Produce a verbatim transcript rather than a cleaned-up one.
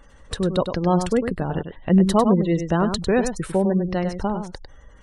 to a doctor last week about it, and he told me that he was bound to burst before many days passed.